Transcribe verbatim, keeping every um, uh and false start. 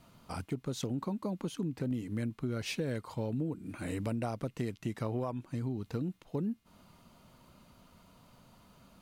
จุดประสงค์ของกองประชุมเทนี้แม่นเพื่อแชร์ข้อมูลให้บรรดาประเทศที่เข้าร่วมให้รู้ถึงผล